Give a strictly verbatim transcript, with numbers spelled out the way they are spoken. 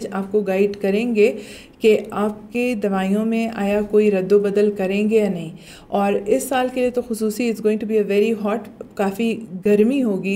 आपको गाइड करेंगे कि आपके दवाइयों में आया कोई रद्दोबदल करेंगे या नहीं। और इस साल के लिए तो खुसूसी it's going to be a very hot, काफ़ी गर्मी होगी